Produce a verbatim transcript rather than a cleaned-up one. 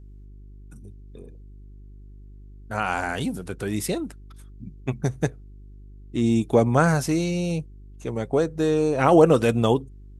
Ay, no te estoy diciendo. Y cuál más así que me acuerde. Ah, bueno, Death Note.